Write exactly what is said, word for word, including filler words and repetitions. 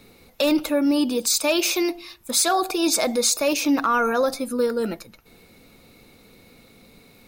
Intermediate station facilities at the station are relatively limited.